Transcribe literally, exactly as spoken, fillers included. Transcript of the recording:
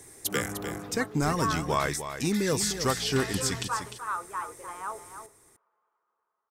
Technology-wise, email structure and security.